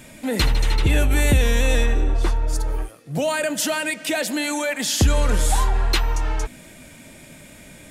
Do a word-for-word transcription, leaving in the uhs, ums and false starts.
Me, you bitch. Boy, I'm trying to catch me with the shooters.